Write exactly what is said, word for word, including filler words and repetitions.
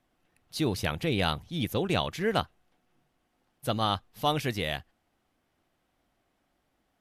就想这样一走了之了。怎么，方师姐？